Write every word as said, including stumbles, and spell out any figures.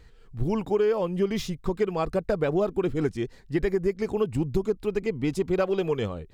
ভুল করে অঞ্জলি শিক্ষকের মার্কারটা ব্যবহার করে ফেলেছে, যেটাকে দেখলে কোনো যুদ্ধক্ষেত্র থেকে বেঁচে ফেরা বলে মনে হয়।